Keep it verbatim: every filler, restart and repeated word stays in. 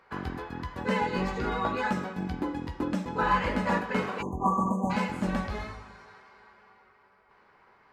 Félix Junior, cuarenta